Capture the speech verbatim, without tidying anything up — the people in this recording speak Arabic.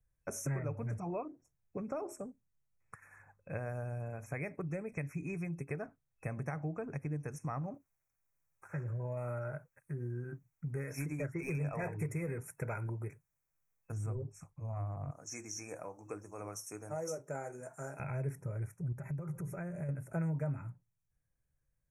بس كنت- لو كنت طورت كنت اوصل. آه فجأة قدامي كان في ايفنت كده، كان بتاع جوجل، اكيد انت تسمع عنهم. اللي هو ال... ب... جي في دي في جي او ايفنتات كتير في تبع جوجل. بالظبط، هو جي دي جي او جوجل ديفلوبر ستودنت. ايوه بتاع ال- ع- عرفته عرفته انت حضرته في أ- في انهي جامعه؟